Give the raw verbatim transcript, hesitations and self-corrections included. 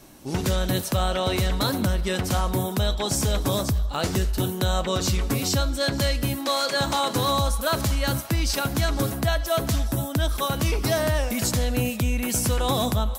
بودنت برای من مرگ تموم قصه هاست. اگه تو نباشی پیشم زندگی مال هواست. رفتی از پیشم یه مدت جا تو خونه خالیه، هیچ نمیگیری سراغم،